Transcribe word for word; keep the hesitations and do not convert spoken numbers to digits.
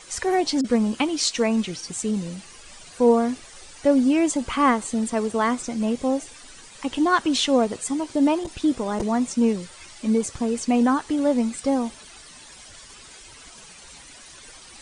discourage his bringing any strangers to see me, for, though years have passed since I was last at Naples, I cannot be sure that some of the many people I once knew in this place may not be living still.